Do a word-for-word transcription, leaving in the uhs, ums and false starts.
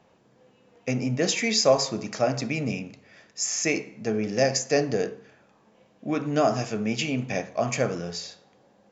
An industry source who declined to be named said the relaxed standard would not have a major impact on travellers